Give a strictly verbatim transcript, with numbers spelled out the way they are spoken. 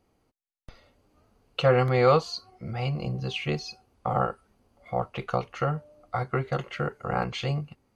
Carameo's main industries are horticulture, agriculture, ranching,